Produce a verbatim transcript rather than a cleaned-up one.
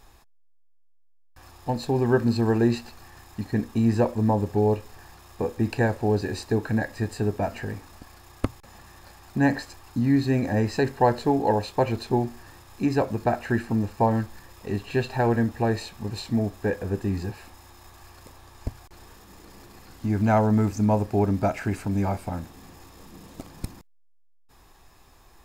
Once all the ribbons are released, you can ease up the motherboard, but be careful as it is still connected to the battery. Next, using a safe pry tool or a spudger tool, ease up the battery from the phone. It is just held in place with a small bit of adhesive. You have now removed the motherboard and battery from the iPhone.